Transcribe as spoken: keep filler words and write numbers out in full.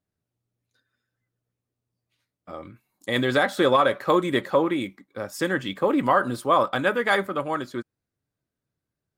Um, and there's actually a lot of Cody to Cody uh, synergy. Cody Martin as well, another guy for the Hornets who